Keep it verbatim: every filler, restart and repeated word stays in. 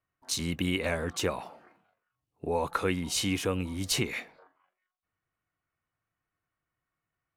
吉比埃尔教，我可以牺牲一切。